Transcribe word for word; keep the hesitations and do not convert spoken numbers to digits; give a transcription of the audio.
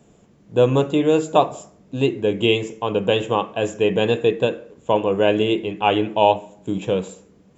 the materials stocks led the gains on the benchmark as they benefited from a rally in iron ore futures